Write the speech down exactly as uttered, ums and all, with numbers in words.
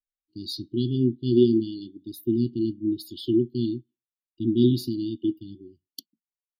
que si proven que hi ha anàleg destinat a l'administració local, també li serà aplicable.